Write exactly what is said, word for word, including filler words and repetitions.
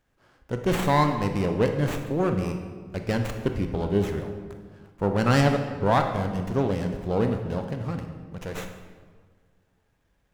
that this song may be a witness for me against the people of Israel. For when I have brought them into the land flowing with milk and honey, which I